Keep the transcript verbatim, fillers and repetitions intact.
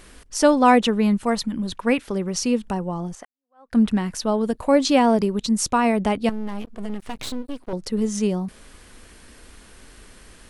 So large a reinforcement was gratefully received by Wallace, and he welcomed Maxwell with a cordiality which inspired that young knight with an affection equal to his zeal.